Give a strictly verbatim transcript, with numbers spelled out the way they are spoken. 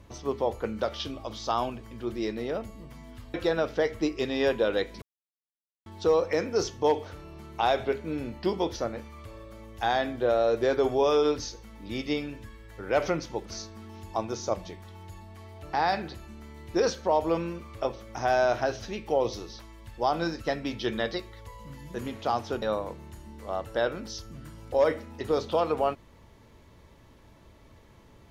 for conduction of sound into the inner ear. It can affect the inner ear directly. So in this book, I've written two books on it, and uh, they're the world's leading reference books on this subject. And this problem of, uh, has three causes. One is it can be genetic, mm-hmm. that means transferred to your uh, parents, mm-hmm. or it, it was thought at one